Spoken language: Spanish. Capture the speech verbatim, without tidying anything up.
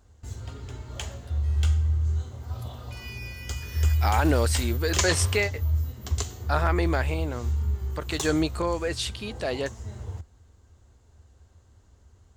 Ah, no, sí, es, es que, ajá, me imagino. Porque yo en mi co es chiquita, ella